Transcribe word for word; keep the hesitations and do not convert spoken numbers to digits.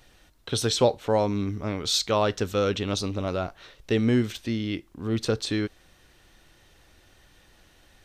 because they swapped from, I think it was Sky to Virgin or something like that. They moved the router to